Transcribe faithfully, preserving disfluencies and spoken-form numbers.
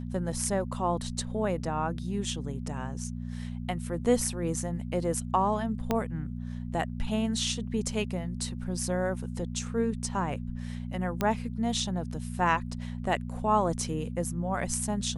than the so-called toy dog usually does, and for this reason it is all important that pains should be taken to preserve the true type in a recognition of the fact that quality is more essential